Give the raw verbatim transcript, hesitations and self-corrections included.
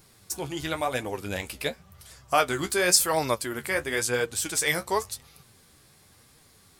is nog niet helemaal in orde, denk ik, hè? Ah, de route is veranderd natuurlijk, hè. Er is, uh, de stoet is ingekort.